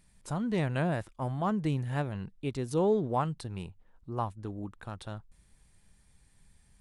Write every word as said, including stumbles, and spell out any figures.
Sunday on earth or Monday in heaven, it is all one to me, laughed the woodcutter.